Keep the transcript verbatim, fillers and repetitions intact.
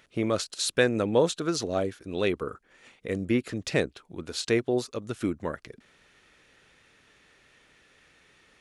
He must spend the most of his life in labor and be content with the staples of the food market.